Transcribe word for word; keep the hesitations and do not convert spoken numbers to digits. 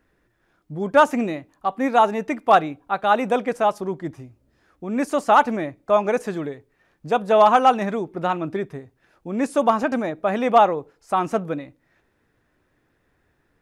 बूटा सिंह ने अपनी राजनीतिक पारी अकाली दल के साथ शुरू की थी। उन्नीस सौ साठ में कांग्रेस से जुड़े, जब जवाहरलाल नेहरू प्रधानमंत्री थे। उन्नीस सौ बासठ में पहली बार वो सांसद बने।